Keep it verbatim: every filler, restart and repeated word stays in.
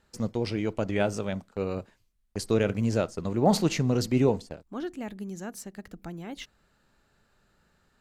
тоже ее подвязываем к истории организации. Но в любом случае мы разберемся. Может ли организация как-то понять,